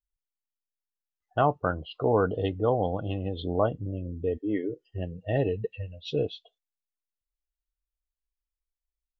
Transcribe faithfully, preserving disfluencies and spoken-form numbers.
Halpern scored a goal in his Lightning debut and added an assist.